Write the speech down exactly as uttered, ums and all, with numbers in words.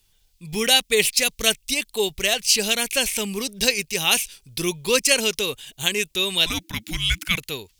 बुडापेस्टच्या प्रत्येक कोपऱ्यात शहराचा समृद्ध इतिहास दृग्गोचर होतो आणि तो मला प्रफुल्लित करतो.